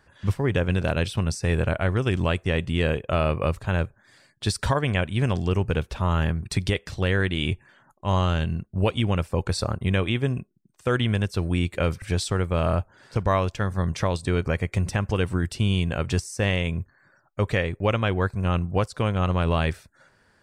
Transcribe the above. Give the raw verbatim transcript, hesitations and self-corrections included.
Before we dive into that, I just want to say that I, I really like the idea of of kind of just carving out even a little bit of time to get clarity on what you want to focus on. You know, even thirty minutes a week of just sort of a, to borrow the term from Charles Duhigg, like a contemplative routine of just saying, okay, what am I working on? What's going on in my life?